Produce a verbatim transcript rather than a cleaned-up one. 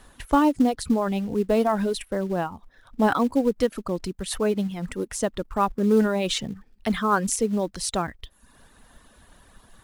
At five next morning, we bade our host farewell, my uncle with difficulty persuading him to accept a proper remuneration, and Hans signaled the start.